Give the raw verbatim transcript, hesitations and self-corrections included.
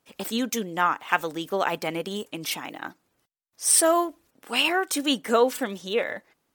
if you do not have a legal identity in China. So, where do we go from here?